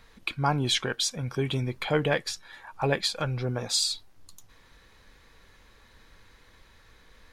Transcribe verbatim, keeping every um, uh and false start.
manuscripts, including the Codex Alexandrinus.